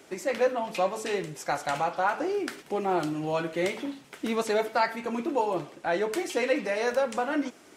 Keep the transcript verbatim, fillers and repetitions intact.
Tem segredo não, só você descascar a batata e pôr na, no óleo quente e você vai fritar que fica muito boa. Aí eu pensei na ideia da bananinha.